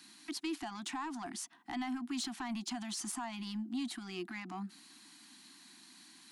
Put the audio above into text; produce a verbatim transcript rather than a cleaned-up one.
to be fellow travelers, and I hope we shall find each other's society mutually agreeable.